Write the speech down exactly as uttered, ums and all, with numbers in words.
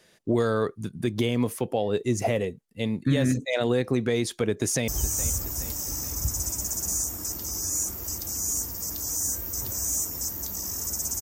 where the, the game of football is headed. And mm-hmm. yes, it's analytically based, but at the same, the same, the same.